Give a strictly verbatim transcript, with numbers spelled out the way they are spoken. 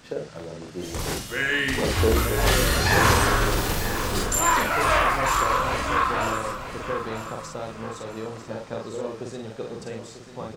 Prefer being offside more so the always have counts as well because then you've got the teams playing.